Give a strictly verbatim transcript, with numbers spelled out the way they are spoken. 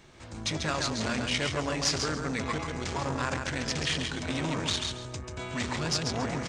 two thousand nine Chevrolet Suburban equipped with automatic transmission could be yours. Request more information.